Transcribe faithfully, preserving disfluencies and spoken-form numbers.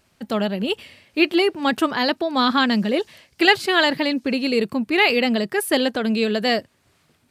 தொடரணி Idlib மற்றும் Aleppo மாகாணங்களில் கிளர்ச்சியாளர்களின் பிடியில் இருக்கும் பிற இடங்களுக்கு செல்ல தொடங்கியுள்ளது.